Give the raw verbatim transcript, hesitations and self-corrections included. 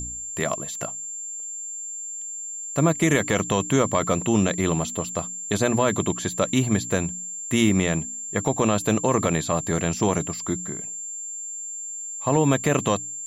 potentiaalista. Tämä kirja kertoo työpaikan tunneilmastosta ja sen vaikutuksista ihmisten, tiimien ja kokonaisten organisaatioiden suorituskykyyn. Haluamme kertoa